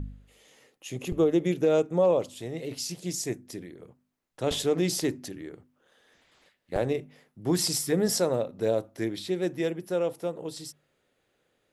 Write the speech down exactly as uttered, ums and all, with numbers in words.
Çünkü böyle bir dayatma var. Seni eksik hissettiriyor. Taşralı hissettiriyor. Yani bu sistemin sana dayattığı bir şey ve diğer bir taraftan o sistem